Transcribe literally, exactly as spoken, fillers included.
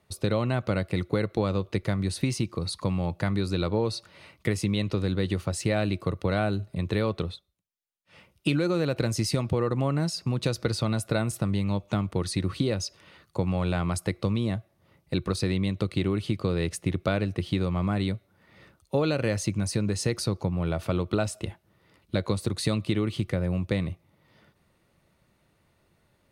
testosterona para que el cuerpo adopte cambios físicos, como cambios de la voz, crecimiento del vello facial y corporal, entre otros. Y luego de la transición por hormonas, muchas personas trans también optan por cirugías, como la mastectomía, el procedimiento quirúrgico de extirpar el tejido mamario, o la reasignación de sexo como la faloplastia, la construcción quirúrgica de un pene.